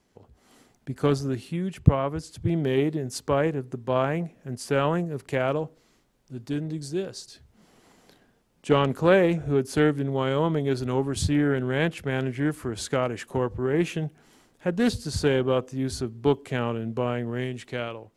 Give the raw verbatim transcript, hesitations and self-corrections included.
Because of the huge profits to be made in spite of the buying and selling of cattle that didn't exist. John Clay, who had served in Wyoming as an overseer and ranch manager for a Scottish corporation, had this to say about the use of book count in buying range cattle.